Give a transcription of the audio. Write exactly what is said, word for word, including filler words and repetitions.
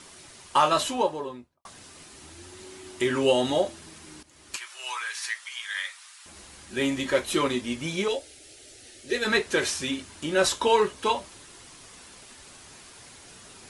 alla sua volontà. E l'uomo, che vuole seguire le indicazioni di Dio, deve mettersi in ascolto